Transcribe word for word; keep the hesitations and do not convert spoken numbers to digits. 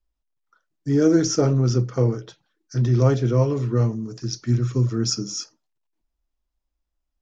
The other son was a poet, and delighted all of Rome with his beautiful verses.